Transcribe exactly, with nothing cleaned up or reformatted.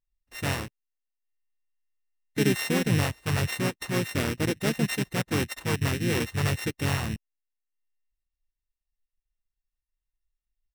Now, it is short enough for my short torso that it doesn't shift upwards toward my ears when I sit down.